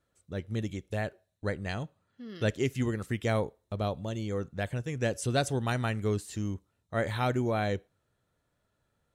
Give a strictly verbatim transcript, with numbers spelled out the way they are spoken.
like mitigate that right now. Hmm. Like if you were going to freak out about money or that kind of thing, that, so that's where my mind goes to, all right, how do I